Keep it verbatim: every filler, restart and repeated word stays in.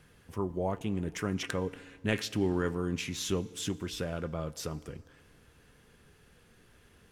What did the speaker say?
her walking in a trench coat next to a river, and she's so super sad about something.